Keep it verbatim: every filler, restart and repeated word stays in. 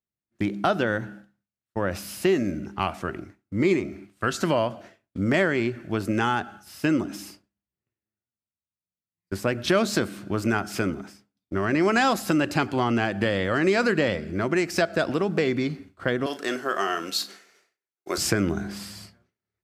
the other for a sin offering. Meaning, first of all, Mary was not sinless. Just like Joseph was not sinless, nor anyone else in the temple on that day or any other day. Nobody except that little baby cradled in her arms was sinless.